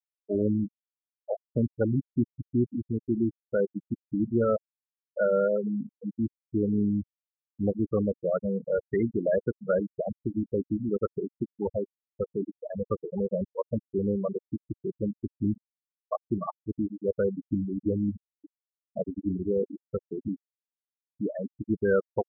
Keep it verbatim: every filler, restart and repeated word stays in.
Und auch zentralistisch geführt ist natürlich bei Wikipedia ähm, ein bisschen, wie soll man sagen, äh, fehlgeleitet, weil ganz so wie bei Google oder Facebook, wo halt tatsächlich eine Person oder ein Vorstandsgremium man das Wikipedia bestimmt, was gemacht wird, ist ja bei Wikimedia nicht. Also Wikimedia ist tatsächlich die einzige der Top